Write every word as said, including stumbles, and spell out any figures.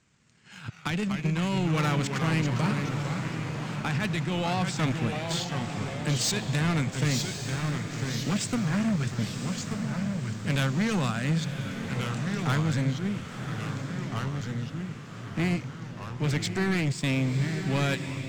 I didn't, I didn't know, know what I was crying about. I had to go off someplace and sit down and think, what's the matter with me? What's the matter with me? And I realized, and I, realized I was in grief. I was in grief. He was experiencing what